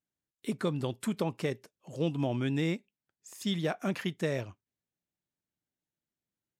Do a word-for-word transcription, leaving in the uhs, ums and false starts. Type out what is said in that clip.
Et comme dans toute enquête rondement menée, s'il y a un critère